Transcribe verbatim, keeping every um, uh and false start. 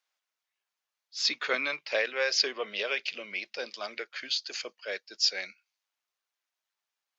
Sie können teilweise über mehrere Kilometer entlang der Küste verbreitet sein.